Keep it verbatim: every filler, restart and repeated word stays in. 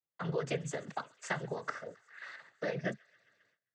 上过健身房，上过课，对，